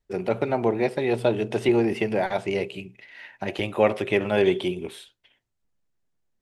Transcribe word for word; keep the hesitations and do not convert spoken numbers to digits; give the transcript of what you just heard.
te antoja una hamburguesa, yo, sa- yo te sigo diciendo, ah, sí, aquí, aquí en corto quiero una de vikingos.